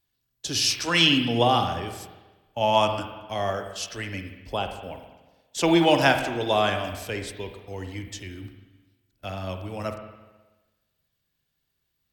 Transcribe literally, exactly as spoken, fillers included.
to stream live on our streaming platform. So we won't have to rely on Facebook or YouTube. Uh, we won't have